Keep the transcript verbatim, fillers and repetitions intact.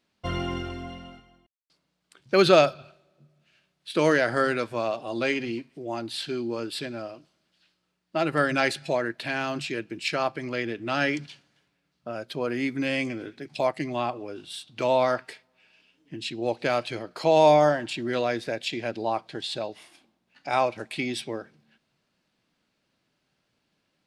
There was a story I heard of a, a lady once who was in a not a very nice part of town. She had been shopping late at night uh, toward evening, and the, the parking lot was dark. And she walked out to her car, and she realized that she had locked herself out. Her keys were